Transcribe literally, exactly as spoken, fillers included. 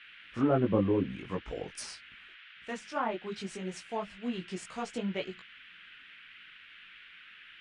Vlalibaloyi reports. The strike, which is in its fourth week, is costing the